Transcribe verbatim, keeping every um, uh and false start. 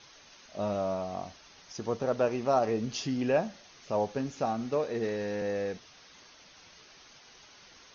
Uh, si potrebbe arrivare in Cile, stavo pensando, e